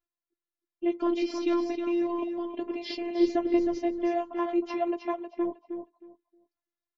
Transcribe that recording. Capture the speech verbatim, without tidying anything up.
Les conditions météo ont obligé les organisateurs à réduire le parcours.